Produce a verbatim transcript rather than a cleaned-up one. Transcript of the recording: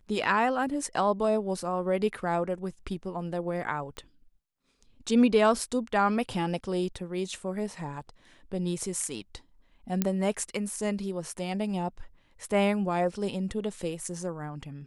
The aisle at his elbow was already crowded with people on their way out. Jimmie Dale stooped down mechanically to reach for his hat beneath his seat, and the next instant he was standing up, staring wildly into the faces around him.